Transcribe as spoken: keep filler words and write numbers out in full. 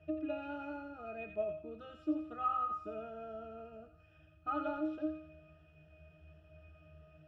Plare beaucoup de souffrance. Alors je